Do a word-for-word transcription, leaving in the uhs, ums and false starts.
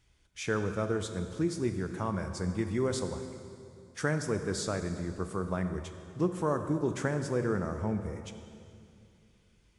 Share with others, and please leave your comments and give us a like. Translate this site into your preferred language. Look for our Google Translator in our homepage.